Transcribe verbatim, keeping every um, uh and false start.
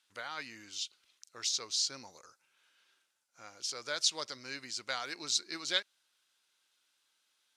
values are so similar. Uh, so that's what the movie's about. It was, it was,